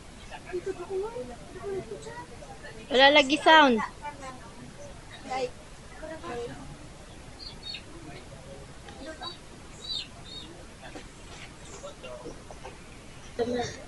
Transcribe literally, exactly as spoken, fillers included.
Wala lagi sound. Like.